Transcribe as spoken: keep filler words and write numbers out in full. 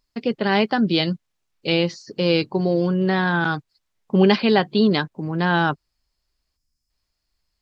que trae también es eh, como una, como una gelatina, como una